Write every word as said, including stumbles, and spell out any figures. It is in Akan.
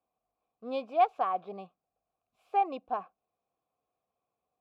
Nyegyeɛ fa adwene. Sɛ nipa.